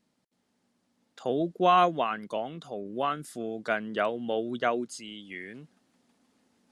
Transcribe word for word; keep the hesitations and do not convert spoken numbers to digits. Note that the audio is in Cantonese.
土瓜灣港濤灣附近有無幼稚園